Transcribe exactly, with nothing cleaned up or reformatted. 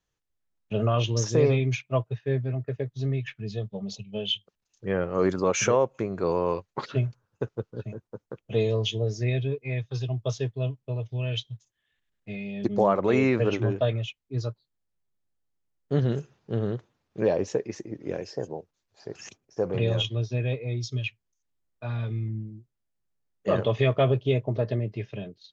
Para nós, lazer é irmos para o café, beber um café com os amigos, por exemplo, ou uma cerveja. Yeah, ou ir ao shopping, ou... Sim, sim. Para eles, lazer é fazer um passeio pela, pela floresta. É, tipo ar livre. As montanhas, exato. Uhum, uhum. Yeah, isso, é, isso, yeah, isso é bom. Isso é, isso é bem. Para eles, lazer é, é isso mesmo. Um, pronto, yeah. Ao fim e ao cabo aqui é completamente diferente.